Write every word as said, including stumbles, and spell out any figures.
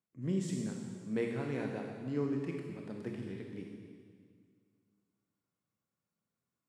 ꯃꯤꯁꯤꯡꯅ ꯃꯦꯘꯥꯂꯌꯥꯗ ꯅꯤꯑꯣꯂꯤꯊꯤꯛ ꯃꯇꯝꯗꯒꯤ ꯂꯩꯔꯛꯂꯤ꯫